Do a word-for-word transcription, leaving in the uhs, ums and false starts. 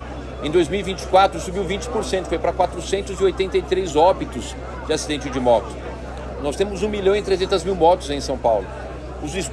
Em dois mil e vinte e quatro subiu vinte por cento, foi para quatrocentos e oitenta e três óbitos de acidente de moto. Nós temos um milhão e trezentas mil motos em São Paulo. Os